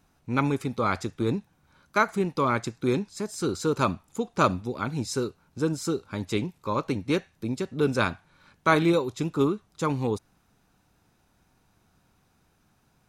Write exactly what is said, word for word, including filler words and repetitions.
năm mươi phiên tòa trực tuyến. Các phiên tòa trực tuyến xét xử sơ thẩm, phúc thẩm vụ án hình sự, dân sự, hành chính có tình tiết, tính chất đơn giản. Tài liệu chứng cứ trong hồ